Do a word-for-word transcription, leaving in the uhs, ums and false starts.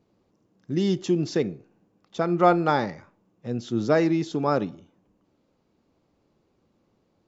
Lee Choon Seng, Chandran Nair and Suzairhe Sumari.